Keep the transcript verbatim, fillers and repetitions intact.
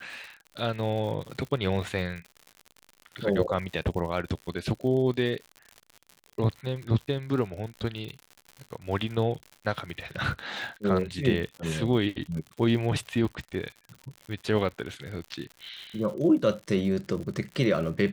あのとこに温泉とか旅館みたいなところがあるところで、そこで露天、露天風呂も本当になんか森の中みたいな感じで、すごいお湯も質よくて、めっちゃ良かったですね、そっち。いや、大分っていうと、僕、てっきりあの別